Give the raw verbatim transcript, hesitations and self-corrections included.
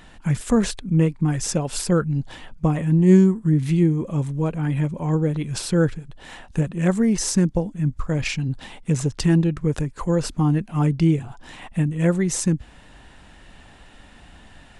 I first make myself certain by a new review of what I have already asserted, that every simple impression is attended with a correspondent idea, and every simple